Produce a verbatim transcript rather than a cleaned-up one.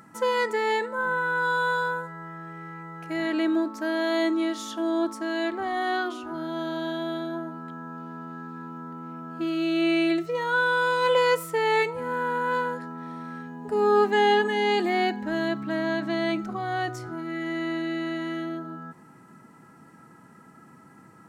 t'aimer, que les montagnes chantent leur joie. Il vient le Seigneur gouverner les peuples avec droiture.